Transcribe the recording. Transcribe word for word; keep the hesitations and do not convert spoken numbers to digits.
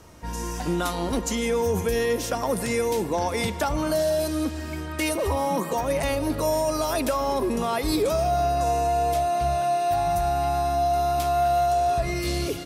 Nắng chiều về sao diều gọi trăng lên, tiếng hò gọi em cô lái đò ngày ơi.